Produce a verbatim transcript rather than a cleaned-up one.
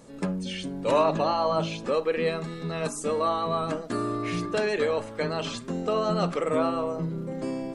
Что опала, что бренная слава, что веревка на что направо,